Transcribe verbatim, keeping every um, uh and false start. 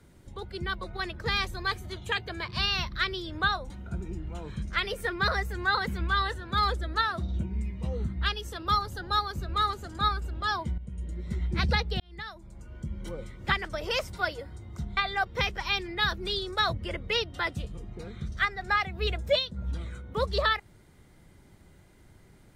Bookie number one in class, on Lexington track to my ad. I need more. I need more. I need some more, some more, some more, some more, some more. I need more. I need some more, some more, some more, some more, some more. Act like you ain't know. What? Got number hits for you. That little paper ain't enough. Need more. Get a big budget. Okay. I'm the lottery to pick. Bookie hard.